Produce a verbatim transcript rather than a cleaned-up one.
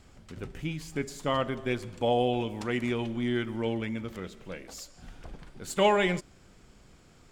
with the piece that started this ball of radio weird rolling in the first place. The story and